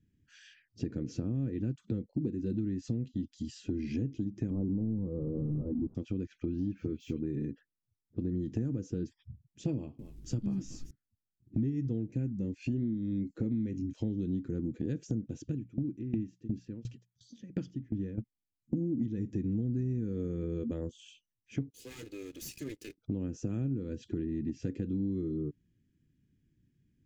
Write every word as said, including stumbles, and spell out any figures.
C'est comme ça. Et là, tout d'un coup, bah, des adolescents qui, qui se jettent littéralement euh, avec des peintures d'explosifs sur des, sur des militaires, bah, ça, ça va, ça passe. Mmh. Mais dans le cadre d'un film comme Made in France de Nicolas Boukrieff, ça ne passe pas du tout. Et c'était une séance qui était très particulière, où il a été demandé euh, ben, sur de, de sécurité dans la salle, est-ce que les, les sacs à dos... Euh,